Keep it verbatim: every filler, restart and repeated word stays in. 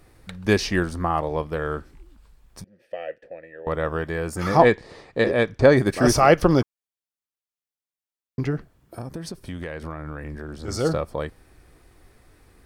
this year's model of their five twenty or whatever it is. And How, it, it, it, it tell you the truth. Aside from the Ranger? Uh, there's a few guys running Rangers and stuff like